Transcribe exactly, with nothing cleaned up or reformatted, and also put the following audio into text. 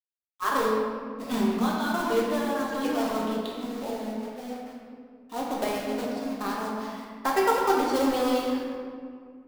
taruh nggak taruh beda rasanya kalau gitu. Kamu kebayang itu taruh, tapi kamu kalau disuruh milih